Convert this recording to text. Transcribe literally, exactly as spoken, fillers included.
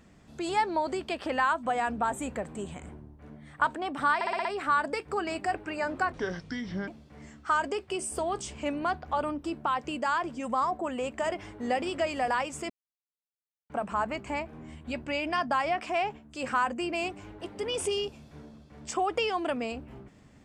PM Modi के खिलाफ बयानबाजी करती हैं। अपने भाई हार्दिक को लेकर प्रियंका कहती हैं, हार्दिक की सोच, हिम्मत और उनकी पाटीदार युवाओं को लेकर लड़ी गई लड़ाई से प्रभावित है। ये प्रेरणादायक है कि हार्दिक ने इतनी सी छोटी उम्र में